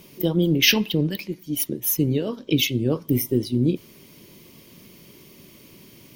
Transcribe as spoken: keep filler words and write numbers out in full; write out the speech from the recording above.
Détermine les champions d'athlétisme senior et junior des États-Unis.